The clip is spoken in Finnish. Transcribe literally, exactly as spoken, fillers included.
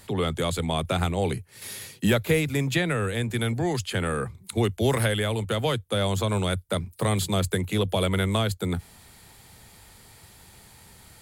etulyöntiasemaa tähän oli. Ja Caitlyn Jenner, entinen Bruce Jenner, huippu-urheilija, olympiavoittaja, on sanonut, että transnaisten kilpaileminen naisten